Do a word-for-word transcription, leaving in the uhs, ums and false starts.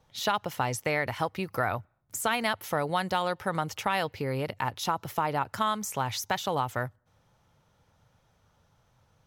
Shopify's there to help you grow. Sign up for a one dollar per month trial period at shopify.com slash special offer.